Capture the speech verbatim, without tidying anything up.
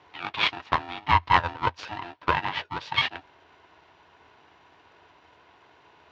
jüdischen Familie, deren Wurzeln im Polnisch-Russischen